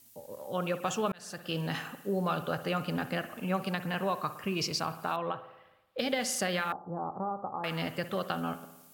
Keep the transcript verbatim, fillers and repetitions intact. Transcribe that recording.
on jopa Suomessakin uumoiltu, että jonkinnäköinen, jonkinnäköinen ruokakriisi saattaa olla edessä ja, ja raaka-aineet ja tuotannon